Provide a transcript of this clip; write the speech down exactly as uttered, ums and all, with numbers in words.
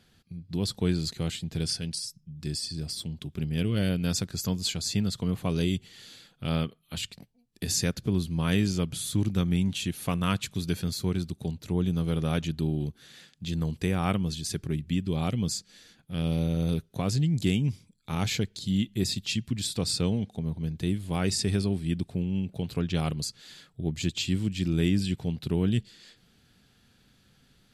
duas coisas que eu acho interessantes desse assunto. O primeiro é nessa questão das chacinas, como eu falei, uh, acho que exceto pelos mais absurdamente fanáticos defensores do controle, na verdade, do, de não ter armas, de ser proibido armas, uh, quase ninguém acha que esse tipo de situação, como eu comentei, vai ser resolvido com um controle de armas. O objetivo de leis de controle